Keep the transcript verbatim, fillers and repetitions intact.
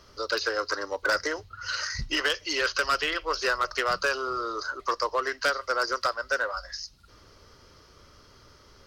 tot això ja ho tenim operatiu. I bé, i este matí doncs, ja hem activat el, el protocol intern de l'Ajuntament de Nevades.